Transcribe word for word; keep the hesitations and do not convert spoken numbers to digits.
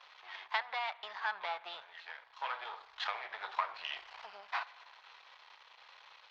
Hamda ilhom berdi. 后来就成立这个团体。